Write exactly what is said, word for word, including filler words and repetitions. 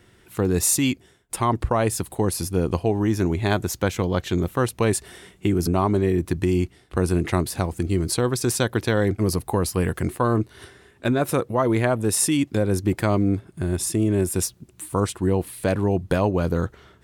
for this seat. Tom Price, of course, is the, the whole reason we have the special election in the first place. He was nominated to be President Trump's Health and Human Services Secretary and was, of course, later confirmed. And that's why we have this seat that has become uh, seen as this first real federal bellwether